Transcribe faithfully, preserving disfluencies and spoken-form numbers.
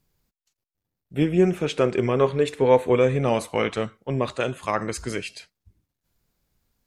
Vivien verstand immer noch nicht, worauf Ulla hinaus wollte, und machte ein fragendes Gesicht.